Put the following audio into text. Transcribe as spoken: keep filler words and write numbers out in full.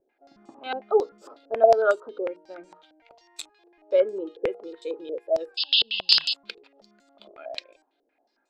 And, oh, another little cookery thing. Bend me, twist me, shape me, it says. Alright.